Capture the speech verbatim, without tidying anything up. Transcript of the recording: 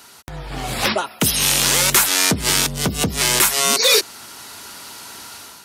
Bop.